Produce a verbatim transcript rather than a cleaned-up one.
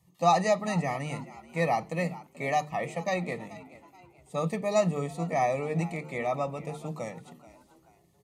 तो आज આપણે જાણીએ કે રાત્રે કેળા ખાઈ શકાય કે નહીં। સૌથી પહેલા જોઈશું કે આયુર્વેદિક એ કેળા બાબતે શું કહે છે।